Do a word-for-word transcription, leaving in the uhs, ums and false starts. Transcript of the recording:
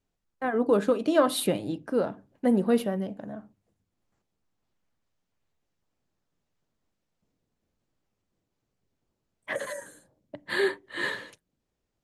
那如果说一定要选一个，那你会选哪个呢？